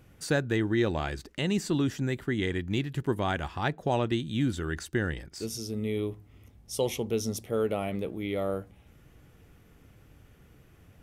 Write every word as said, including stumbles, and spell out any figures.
said they realized any solution they created needed to provide a high-quality user experience. This is a new social business paradigm that we are